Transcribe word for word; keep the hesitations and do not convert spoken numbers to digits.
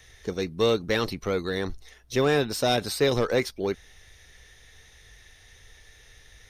of a bug bounty program, Joanna decides to sell her exploit